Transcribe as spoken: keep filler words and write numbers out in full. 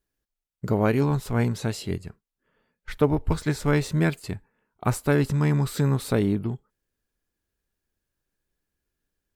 — говорил он своим соседям, — «чтобы после своей смерти оставить моему сыну Саиду